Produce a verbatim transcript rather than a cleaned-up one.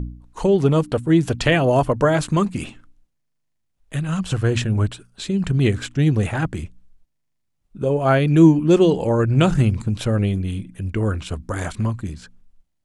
cold enough to freeze the tail off a brass monkey. An observation which seemed to me extremely happy, though I knew little or nothing concerning the endurance of brass monkeys.